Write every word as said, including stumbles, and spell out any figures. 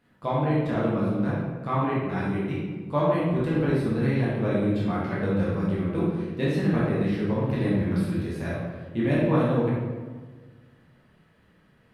Comrade చారు Majumdar, comrade Nagireddy, comrade Puchalapalli Sundarayya లాంటి వారి గురించి మాట్లాడడం దౌర్భాగ్యమంటూ జనసేన పార్టీ అధ్యక్షుడు పవన్ కళ్యాణ్ విమర్శలు చేశారు. ఈ మేరకు ఆయన ఒక